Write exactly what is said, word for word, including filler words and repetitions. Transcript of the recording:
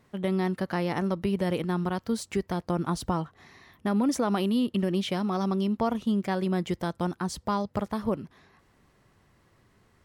dengan kekayaan lebih dari enam ratus juta ton aspal. Namun selama ini Indonesia malah mengimpor hingga lima juta ton aspal per tahun.